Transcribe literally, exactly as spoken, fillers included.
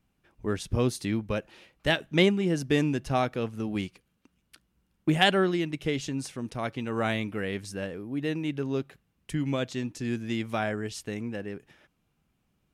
we're supposed to, but that mainly has been the talk of the week. We had early indications from talking to Ryan Graves that we didn't need to look too much into the virus thing, that it